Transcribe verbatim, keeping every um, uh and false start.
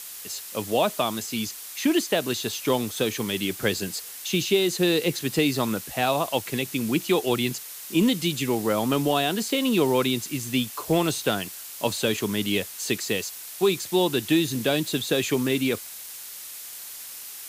of why pharmacies should establish a strong social media presence. She shares her expertise on the power of connecting with your audience in the digital realm and why understanding your audience is the cornerstone of social media success. We explore the do's and don'ts of social media